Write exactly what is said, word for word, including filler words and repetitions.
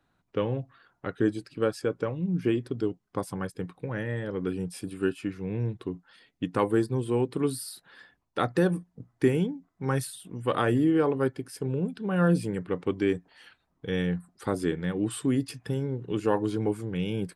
Então, acredito que vai ser até um jeito de eu passar mais tempo com ela, da gente se divertir junto, e talvez nos outros até tem, mas va aí ela vai ter que ser muito maiorzinha para poder, eh, fazer, né. O Switch tem os jogos de movimento